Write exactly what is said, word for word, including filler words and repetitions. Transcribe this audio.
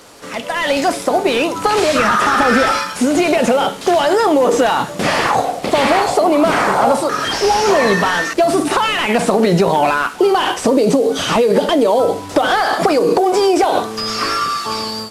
还带了一个手柄，分别给它插上去，直接变成了短刃模式啊！仿佛手里面拿的是光刃一般。要是再来个手柄就好了。另外，手柄处还有一个按钮，短按会有攻击音效。